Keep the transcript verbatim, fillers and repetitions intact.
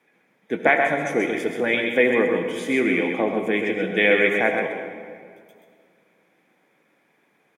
The backcountry is a plain favorable to cereal cultivation and dairy cattle.